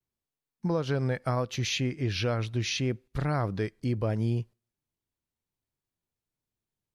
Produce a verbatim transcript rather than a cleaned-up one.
Блаженны алчущие и жаждущие правды, ибо они